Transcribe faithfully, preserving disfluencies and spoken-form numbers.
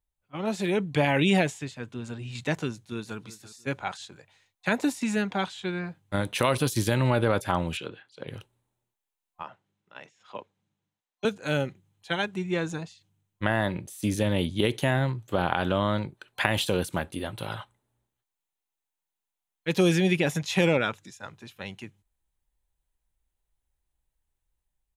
اما سریال بری هستش از دو هزار و هجده تا دو هزار و بیست و سه پخش شده. چند تا سیزن پخش شده؟ چهار تا سیزن اومده و تموم شده سریال. آه نایس. خب چقدر دیدی ازش؟ من سیزن یکم و الان پنج تا قسمت دیدم تا الان. به توضیح میدی که اصلا چرا رفتی سمتش و اینکه